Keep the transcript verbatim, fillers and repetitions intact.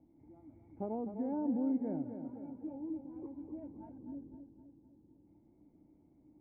Taroziga ham, bo'yiga ham.